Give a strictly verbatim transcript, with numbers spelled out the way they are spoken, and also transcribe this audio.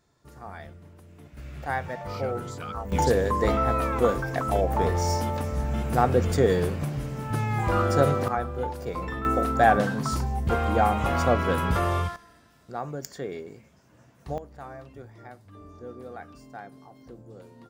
Time. Time at home after they have worked at office. Number two, term time working for parents with young children. Number three, more time to have the relaxed time after work.